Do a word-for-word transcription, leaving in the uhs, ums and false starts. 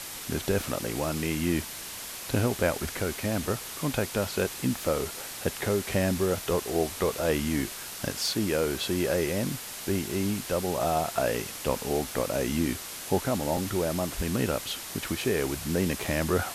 There's definitely one near you. To help out with CoCanberra, contact us at info at co canberra dot org dot a u. That's C O C A N B E R R A dot org dot a u. Or come along to our monthly meetups, which we share with NINA Canberra